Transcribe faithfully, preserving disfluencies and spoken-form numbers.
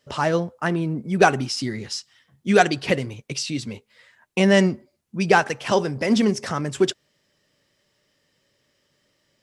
pile. I mean, you got to be serious. You got to be kidding me. Excuse me. And then we got the Kelvin Benjamin's comments, which